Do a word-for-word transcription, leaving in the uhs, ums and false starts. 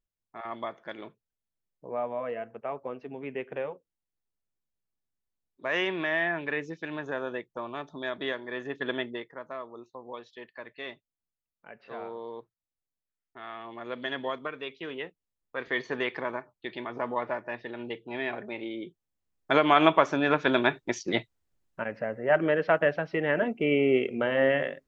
हाँ, बात कर लूँ। वाह वाह यार, बताओ कौन सी मूवी देख रहे हो? भाई मैं अंग्रेजी फिल्में ज्यादा देखता हूँ ना, तो मैं अभी अंग्रेजी फिल्म एक देख रहा था, वुल्फ ऑफ वॉल स्ट्रीट करके। अच्छा। तो हाँ, मतलब मैंने बहुत बार देखी हुई है, पर फिर से देख रहा था क्योंकि मजा बहुत आता है फिल्म देखने में, और मेरी मतलब मान लो पसंदीदा फिल्म है इसलिए। अच्छा अच्छा यार, मेरे साथ ऐसा सीन है ना कि मैं